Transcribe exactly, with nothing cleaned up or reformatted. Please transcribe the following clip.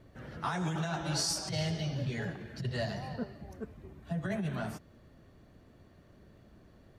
I would not be standing here today. Hey, bring me my